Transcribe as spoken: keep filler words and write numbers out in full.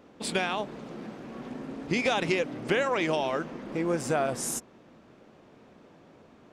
Now, he got hit very hard. He was uh